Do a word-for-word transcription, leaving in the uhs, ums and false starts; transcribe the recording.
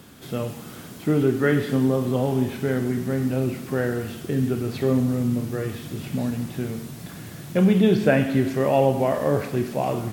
So through the grace and love of the Holy Spirit, we bring those prayers into the throne room of grace this morning too. And we do thank you for all of our earthly fathers